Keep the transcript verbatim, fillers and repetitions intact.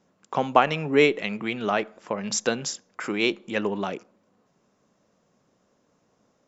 Combining red and green light, for instance, create yellow light.